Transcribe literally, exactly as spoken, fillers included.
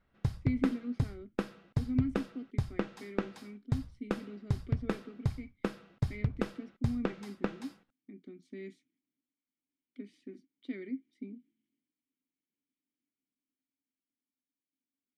Sí, sí lo he usado. Uso más Spotify, pero SoundCloud sí, sí lo he usado. Pues sobre todo porque hay artistas como emergentes, ¿no? Entonces, pues es chévere, sí.